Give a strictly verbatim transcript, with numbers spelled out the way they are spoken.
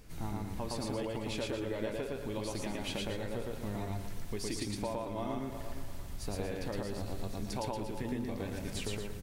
Um, obviously on the weekend we showed really great effort. We lost the game, we showed great effort. We're, um, we're six and five at the moment. So yeah, Terry's entitled to his opinion, but I think it's true.